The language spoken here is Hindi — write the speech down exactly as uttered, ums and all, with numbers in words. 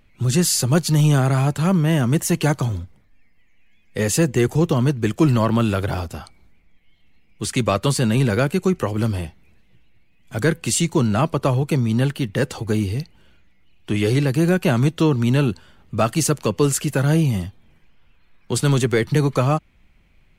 मुझे समझ नहीं आ रहा था मैं अमित से क्या कहूं। ऐसे देखो तो अमित बिल्कुल नॉर्मल लग रहा था। उसकी बातों से नहीं लगा कि कोई प्रॉब्लम है। अगर किसी को ना पता हो कि मीनल की डेथ हो गई है तो यही लगेगा कि अमित और मीनल बाकी सब कपल्स की तरह ही हैं। उसने मुझे बैठने को कहा